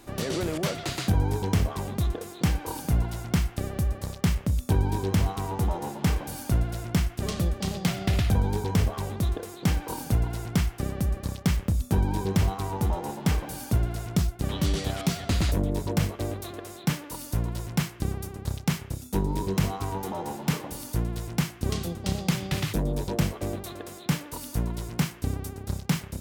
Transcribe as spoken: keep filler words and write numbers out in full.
It really works.